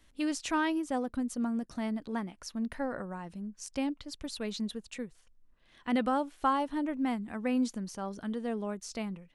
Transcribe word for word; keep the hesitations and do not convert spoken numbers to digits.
He was trying his eloquence among the clan at Lennox when Kerr, arriving, stamped his persuasions with truth, and above five hundred men arranged themselves under their lord's standard.